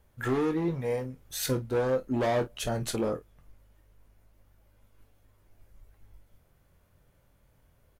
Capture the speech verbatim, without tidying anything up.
"Dreary name," said the Lord Chancellor.